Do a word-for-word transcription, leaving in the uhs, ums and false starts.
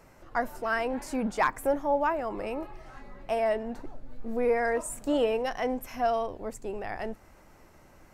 are flying to Jackson Hole, Wyoming, and we're skiing until we're skiing there. And